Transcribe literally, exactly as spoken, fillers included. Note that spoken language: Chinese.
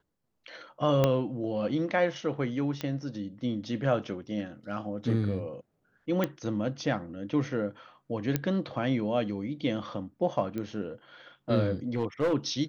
呃，我应该是会优先自己订机票、酒店，然后这嗯个，因为怎么讲呢，就是我觉得跟团游啊有一点很不好，就是呃嗯有时候集